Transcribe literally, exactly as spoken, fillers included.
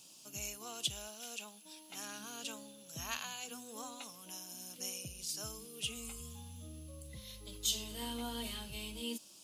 给我这种那种 I don't wanna 被搜寻，你知道我要给你